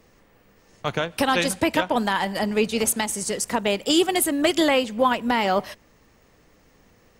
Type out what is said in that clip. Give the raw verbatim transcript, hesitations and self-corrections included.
OK. Can I just pick yeah. up on that and, and read you this message that's come in? Even as a middle-aged white male...